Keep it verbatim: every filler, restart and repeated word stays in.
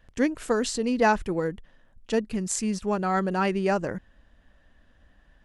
Drink first and eat afterward." Judkins seized one arm and I the other.